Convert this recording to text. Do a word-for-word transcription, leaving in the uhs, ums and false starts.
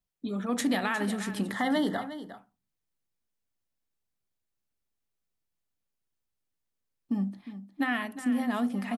有时候吃点辣的就是挺开胃的。嗯，那今天聊的挺开